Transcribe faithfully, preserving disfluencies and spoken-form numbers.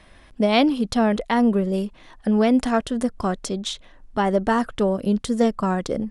Then he turned angrily and went out of the cottage by the back door into the garden.